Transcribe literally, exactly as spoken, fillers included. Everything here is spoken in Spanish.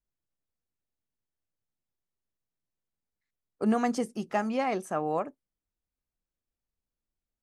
No manches, ¿y cambia el sabor?